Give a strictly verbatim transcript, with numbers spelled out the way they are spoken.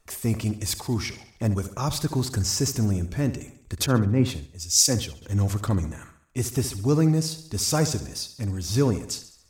Thinking is crucial, and with obstacles consistently impending, determination is essential in overcoming them. It's this willingness, decisiveness, and resilience